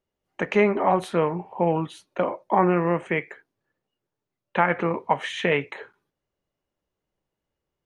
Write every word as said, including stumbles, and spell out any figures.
The king also holds the honorific title of sheikh.